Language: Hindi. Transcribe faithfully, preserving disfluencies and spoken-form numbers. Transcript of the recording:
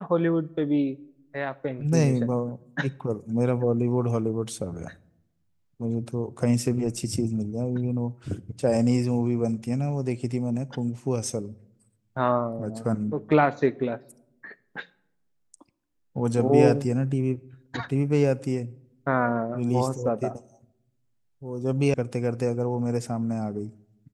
हॉलीवुड पे भी है आपका नहीं इंक्लिनेशन? बाबा, इक्वल मेरा बॉलीवुड हॉलीवुड सब है। मुझे तो कहीं से भी अच्छी चीज मिल जाए, इवन वो चाइनीज मूवी बनती है ना, वो देखी थी मैंने, कुंग फू हसल, हाँ बचपन में। तो क्लासिक क्लास। वो जब भी आती वो है ना टीवी, वो टीवी पे ही आती है, हाँ रिलीज बहुत तो होती ज्यादा। नहीं। वो जब भी करते करते अगर वो मेरे सामने आ गई